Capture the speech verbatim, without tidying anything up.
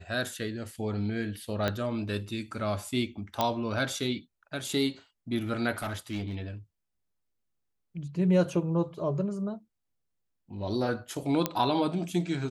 Her şeyde formül soracağım dedi, grafik, tablo, her şey her şey birbirine karıştı yemin ederim. Ciddi mi ya? Çok not aldınız mı? Vallahi çok not alamadım çünkü